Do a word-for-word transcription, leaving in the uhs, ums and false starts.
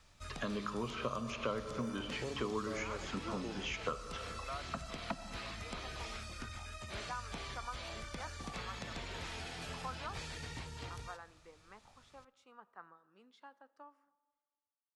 Eine Großveranstaltung des Südtirolischen Eisenbundes statt. אבל אני באמת חושבת שאם אתה מאמין שאתה טוב